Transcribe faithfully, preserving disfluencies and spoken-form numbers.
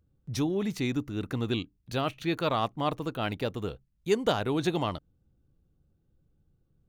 ജോലി ചെയ്ത് തീർക്കുന്നതിൽ രാഷ്ട്രീയക്കാർ ആത്മാർത്ഥത കാണിക്കാത്തത് എന്ത് അരോചകമാണ്.